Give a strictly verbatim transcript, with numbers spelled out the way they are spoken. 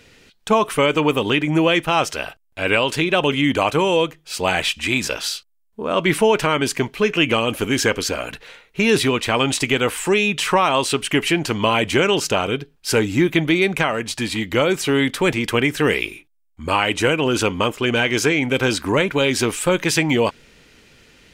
Talk further with a Leading the Way pastor at l t w dot org slash Jesus. Well, before time is completely gone for this episode, here's your challenge to get a free trial subscription to My Journal started so you can be encouraged as you go through twenty twenty-three. My Journal is a monthly magazine that has great ways of focusing your